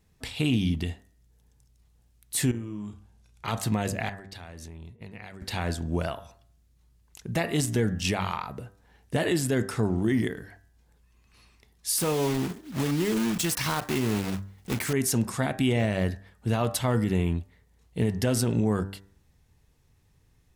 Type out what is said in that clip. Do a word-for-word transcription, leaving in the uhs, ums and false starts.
paid to optimize advertising and advertise well. That is their job. That is their career. So when you just hop in and create some crappy ad without targeting and it doesn't work,